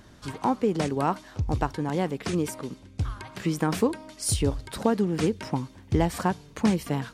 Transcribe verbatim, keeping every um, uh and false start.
en Pays de la Loire en partenariat avec l'UNESCO. Plus d'infos sur w w w point la frappe point f r.